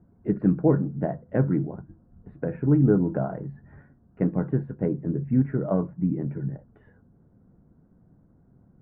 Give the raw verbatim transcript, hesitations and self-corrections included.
It's important that everyone, especially little guys, can participate in the future of the internet.